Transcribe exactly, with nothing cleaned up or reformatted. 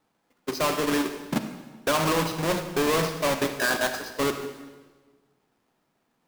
is arguably Dumbload's most diverse, founding and accessible